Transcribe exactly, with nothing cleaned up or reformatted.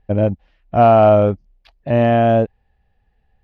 and then uh, and